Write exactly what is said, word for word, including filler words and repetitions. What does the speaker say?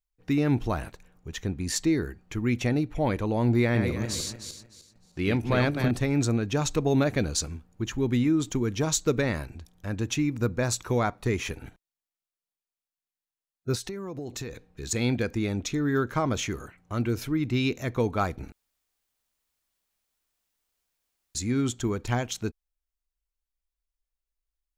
The implant, which can be steered to reach any point along the annulus. The implant contains an adjustable mechanism which will be used to adjust the band and achieve the best coaptation. The steerable tip is aimed at the anterior commissure under three D echo guidance. It is used to attach the